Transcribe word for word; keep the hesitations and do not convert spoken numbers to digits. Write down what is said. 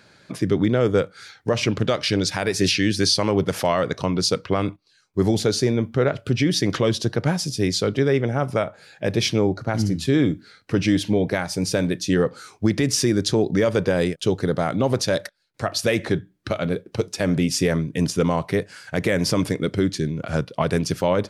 But we know that Russian production has had its issues this summer with the fire at the Condorcet plant. We've also seen them producing close to capacity. So do they even have that additional capacity mm. to produce more gas and send it to Europe? We did see the talk the other day talking about Novatek. Perhaps they could put, put ten B C M into the market. Again, something that Putin had identified.